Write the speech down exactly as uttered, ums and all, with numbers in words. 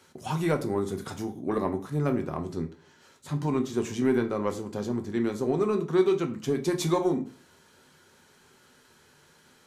화기 같은 거는 저한테 가지고 올라가면 큰일 납니다. 아무튼 산불은 진짜 조심해야 된다는 말씀을 다시 한번 드리면서 오늘은 그래도 좀 제 제 직업은